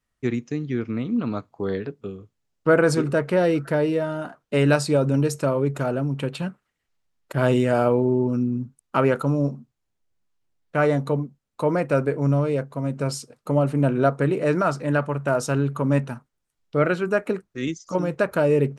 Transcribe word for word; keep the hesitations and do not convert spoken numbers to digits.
Y ahorita en Your Name no me acuerdo. Pues Eh, resulta que ahí caía, en la ciudad donde estaba ubicada la muchacha, caía un, había como, caían com- cometas, ve- uno veía cometas como al final de la peli. Es más, en la portada sale el cometa. Pero resulta que el Sí, sí. cometa cae